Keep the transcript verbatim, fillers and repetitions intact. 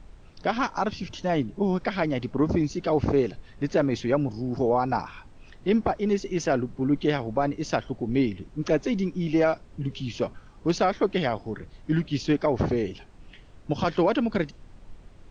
ka ha R fifty-nine o hokahanya diprovinsi kaofela le tsamaiso ya moruo wa naha empa e ne se e sa bolokeha hobane e sa hlokomele nqa tse ding ile ya lokiswa ho sa hlokeha hore e lokiswe kaofela. Mokgatlo wa Democratic